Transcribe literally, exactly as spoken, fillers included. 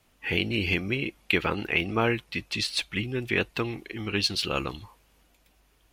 Heini Hemmi gewann einmal die Disziplinenwertung im Riesenslalom.